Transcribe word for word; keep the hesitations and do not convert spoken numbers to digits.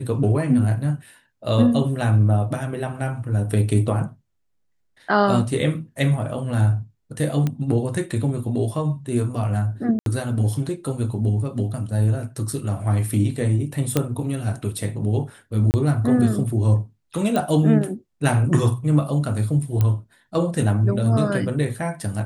của bố anh chẳng hạn á, Ừ. ờ, ông làm ờ, ba mươi lăm năm là về kế toán. Ờ. Ờ, thì em em hỏi ông là thế ông bố có thích cái công việc của bố không, thì ông bảo là Ừ. thực ra là bố không thích công việc của bố, và bố cảm thấy là thực sự là hoài phí cái thanh xuân cũng như là tuổi trẻ của bố, bởi bố làm công việc Ừ. không phù hợp. Có nghĩa là ông Ừ. làm được nhưng mà ông cảm thấy không phù hợp. Ông có thể làm Đúng ờ, những cái rồi. vấn đề khác chẳng hạn